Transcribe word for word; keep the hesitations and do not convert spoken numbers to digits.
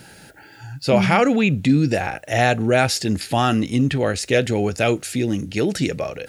So mm-hmm. how do we do that? Add rest and fun into our schedule without feeling guilty about it?